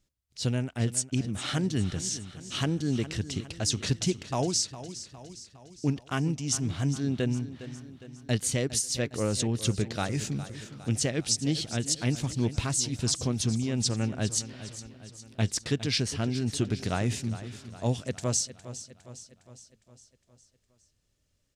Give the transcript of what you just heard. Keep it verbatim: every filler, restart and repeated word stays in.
sondern als eben handelndes, handelnde Kritik. Also Kritik aus und an diesem Handelnden als Selbstzweck oder so zu begreifen und selbst nicht als einfach nur passives Konsumieren, sondern als, als kritisches Handeln zu begreifen. Auch etwas,